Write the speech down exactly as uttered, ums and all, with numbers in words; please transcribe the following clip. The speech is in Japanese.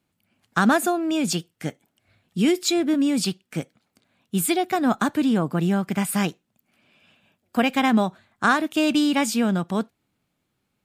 Amazon Music、YouTube Music、いずれかのアプリをご利用ください。これからも アールケービー ラジオのポッ